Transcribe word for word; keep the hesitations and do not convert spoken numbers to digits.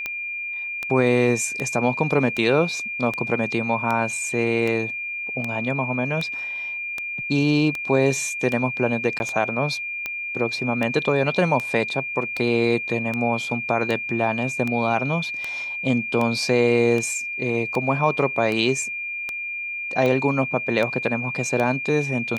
Pues estamos comprometidos, nos comprometimos hace un año más o menos y pues tenemos planes de casarnos próximamente. Todavía no tenemos fecha porque tenemos un par de planes de mudarnos. Entonces, eh, como es a otro país, hay algunos papeleos que tenemos que hacer antes.